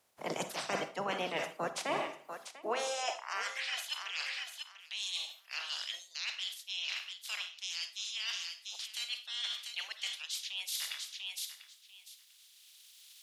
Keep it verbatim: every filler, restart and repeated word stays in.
الاتحاد الدولي للكوتشنج، وأنا حسيت بالعمل في فرق قيادية مختلفة لمدة عشرين سنة.